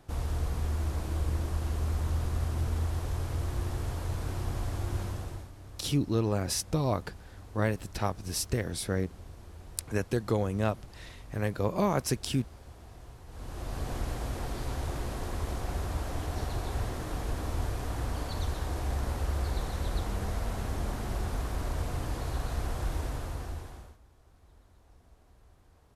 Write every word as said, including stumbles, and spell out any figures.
Cute little ass dog right at the top of the stairs, right? That they're going up. And I go, oh, it's a cute.